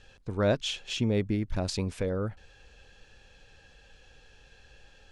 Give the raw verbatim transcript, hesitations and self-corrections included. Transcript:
The wretch, she may be passing fair.